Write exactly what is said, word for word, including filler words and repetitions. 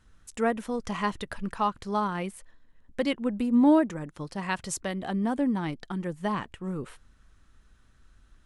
It's dreadful to have to concoct lies, but it would be more dreadful to have to spend another night under that roof.